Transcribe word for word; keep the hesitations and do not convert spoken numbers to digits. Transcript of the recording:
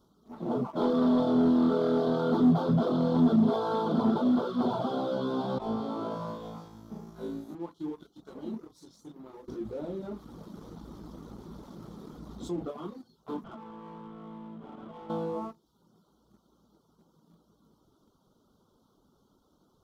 Um aqui, outro aqui também, para vocês terem uma outra ideia. Soldado.